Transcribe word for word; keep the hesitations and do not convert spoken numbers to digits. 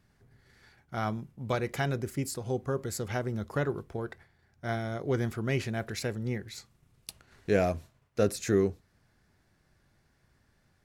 Um, but it kind of defeats the whole purpose of having a credit report uh, with information after seven years. Yeah, that's true.